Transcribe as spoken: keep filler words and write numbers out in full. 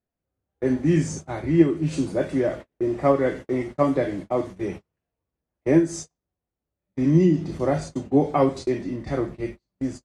And these are real issues that we are encounter, encountering out there. Hence, the need for us to go out and interrogate these